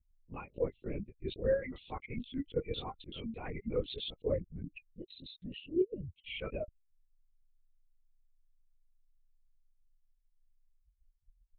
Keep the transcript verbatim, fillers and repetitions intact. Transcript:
My boyfriend is wearing a fucking suit to his autism diagnosis appointment. It's suspicious. Shut up.